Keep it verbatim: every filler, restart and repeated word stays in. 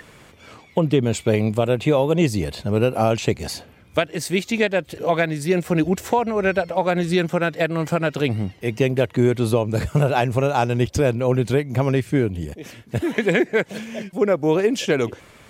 Und dementsprechend war das hier organisiert, damit das alles schick ist. Was ist wichtiger, das Organisieren von den Utforden oder das Organisieren von das Erden und von das Trinken? Ich denke, das gehört zusammen. Da kann das einen von den anderen nicht trennen. Ohne Trinken kann man nicht führen hier. Wunderbare Instellung.